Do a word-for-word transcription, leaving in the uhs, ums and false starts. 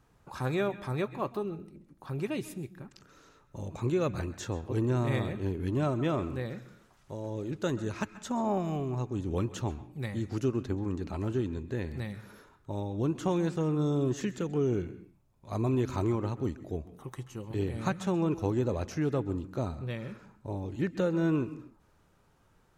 방역, 방역과 어떤 관계가 있습니까? 어, 관계가 많죠. 왜냐, 네. 예, 왜냐하면, 네. 어, 일단 이제 하청하고 이제 원청, 네. 이 구조로 대부분 이제 나눠져 있는데, 네. 어, 원청에서는 실적을 암암리에 강요를 하고 있고, 그렇겠죠. 예, 네. 하청은 거기에다 맞추려다 보니까, 네. 어, 일단은